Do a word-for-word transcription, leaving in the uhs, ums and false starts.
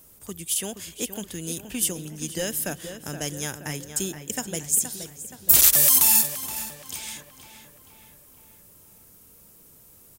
production et contenait plusieurs milliers d'œufs. Un bagnat a été verbalisé.